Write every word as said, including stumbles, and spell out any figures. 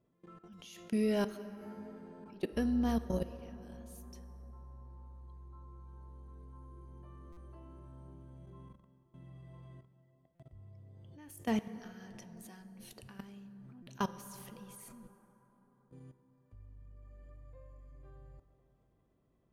und spüre, wie du immer ruhiger wirst. Lass deinen Atem sanft ein- und ausfließen.